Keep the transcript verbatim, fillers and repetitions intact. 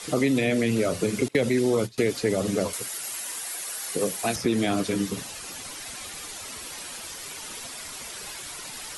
अभी नए में ही आते हैं क्योंकि अभी वो अच्छे अच्छे गाने गाते हैं, तो ऐसे ही में आ जाएंगे।